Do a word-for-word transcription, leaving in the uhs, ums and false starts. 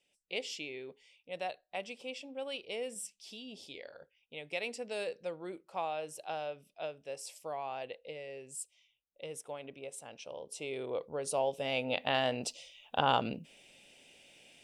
issue, you know, that education really is key here. You know, getting to the the root cause of of this fraud is is going to be essential to resolving and um